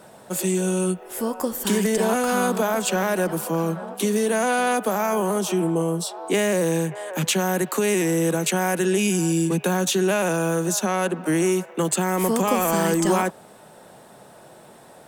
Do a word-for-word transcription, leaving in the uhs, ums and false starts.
For you. Give it up, I've tried that before. Give it up, I want you the most. Yeah, I tried to quit, I tried to leave. Without your love, it's hard to breathe. No time apart, you watch.